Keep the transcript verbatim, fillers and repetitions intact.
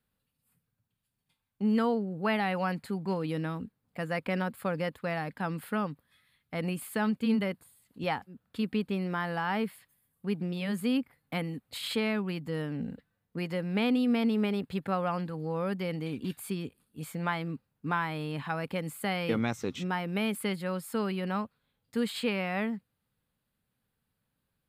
know where I want to go, you know, because I cannot forget where I come from. And it's something that, yeah, keep it in my life with music and share with um, with uh, many, many, many people around the world. And it's it's my my how I can say your message, my message also, you know, to share